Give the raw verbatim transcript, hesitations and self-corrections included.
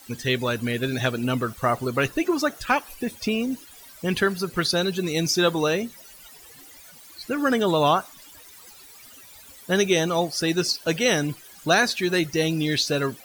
the table I'd made. I didn't have it numbered properly, but I think it was like top fifteen in terms of percentage in the N C double A. So they're running a lot. And again, I'll say this again, last year they dang near set a